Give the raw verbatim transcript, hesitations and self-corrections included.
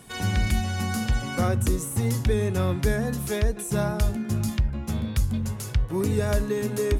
Participer dans belle fête ça. Pour y aller les